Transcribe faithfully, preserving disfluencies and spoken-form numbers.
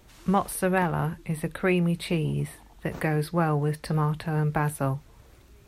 Mozzarella is a creamy cheese that goes well with tomato and basil.